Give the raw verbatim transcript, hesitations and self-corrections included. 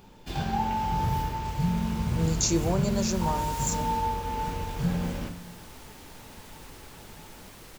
ничего не нажимается